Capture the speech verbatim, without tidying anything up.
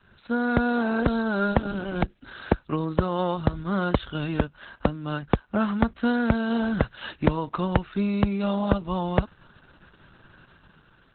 روزا همش خیر همه رحمته یا کافی یا عبا